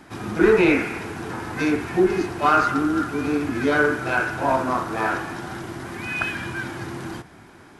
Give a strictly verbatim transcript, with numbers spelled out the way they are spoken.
bring in the foolish person to the real platform of life.